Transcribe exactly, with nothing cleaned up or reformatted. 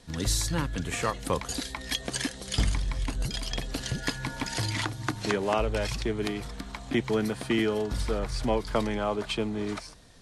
They snap into sharp focus. See a lot of activity, people in the fields, uh, smoke coming out of the chimneys.